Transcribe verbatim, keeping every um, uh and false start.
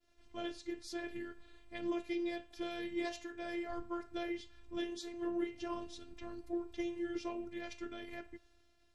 Let's get set here. And looking at uh, yesterday, our birthdays, Lindsay Marie Johnson turned fourteen years old yesterday. Happy